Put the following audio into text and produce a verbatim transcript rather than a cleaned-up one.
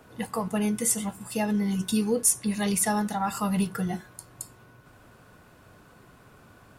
Los componentes se refugiaban en el kibutz y realizaban trabajo agrícola.